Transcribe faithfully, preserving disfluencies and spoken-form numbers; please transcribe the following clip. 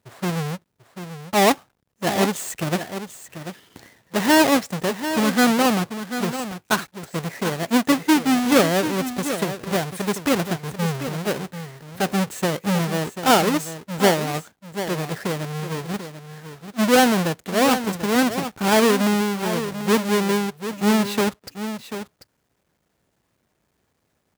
Ja, jag älskar det. Jag älskar det. Det här avsnittet kommer handla om att, handla om att, att redigera. Inte hur du gör i ett specifikt program, för det spelar faktiskt ingen roll. För att inte säga ingen roll alls var du redigerar din video. Om du använder ett gratis program som iMovie, Videoly, InShot, InShot.